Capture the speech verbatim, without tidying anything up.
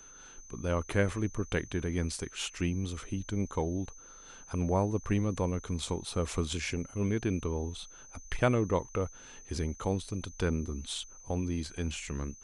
but they are carefully protected against extremes of heat and cold, and while the prima donna consults her physician only at intervals, a piano doctor is in constant attendance on these instruments.